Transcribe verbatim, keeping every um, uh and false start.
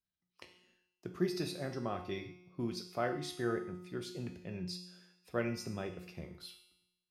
The priestess Andromache, whose fiery spirit and fierce independence threatens the might of kings.